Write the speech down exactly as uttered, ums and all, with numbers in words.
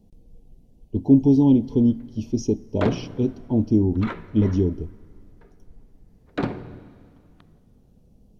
Le composant électronique qui fait cette tâche est, en théorie, la diode.